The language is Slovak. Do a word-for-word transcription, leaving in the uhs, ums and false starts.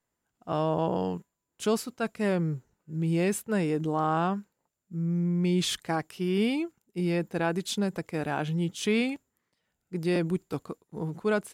Čo sú také miestne jedlá? Myškaky je tradičné také rážniči, kde buď to kuracie